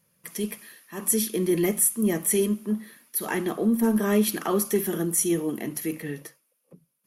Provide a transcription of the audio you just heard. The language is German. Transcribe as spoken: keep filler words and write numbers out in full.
Taktik hat sich in den letzten Jahrzehnten zu einer umfangreichen Ausdifferenzierung entwickelt.